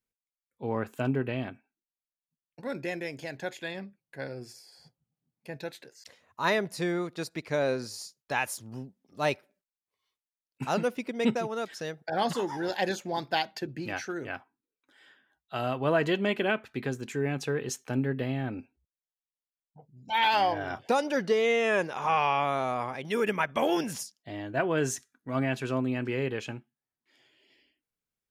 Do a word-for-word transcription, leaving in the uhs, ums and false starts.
or Thunder Dan? I'm going Dan Dan Can't Touch Dan because can't touch this. I am too, just because that's like, I don't know if you can make that one up, Sam. And also, really, I just want that to be yeah, true. Yeah. Uh, well, I did make it up because the true answer is Thunder Dan. Wow. Yeah. Thunder Dan. Ah, oh, I knew it in my bones. And that was Wrong Answers Only N B A edition.